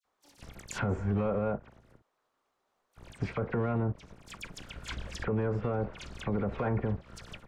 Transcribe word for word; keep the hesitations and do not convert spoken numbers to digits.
How's he like that? He's fucking around then. He's on the other side. I'm gonna flank him.